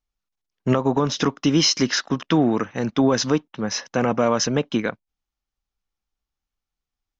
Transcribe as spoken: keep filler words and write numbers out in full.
Nagu konstruktivistlik skulptuur, ent uues võtmes, tänapäevase mekiga.